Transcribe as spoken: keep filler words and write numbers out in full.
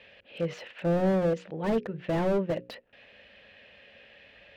His fur is like velvet.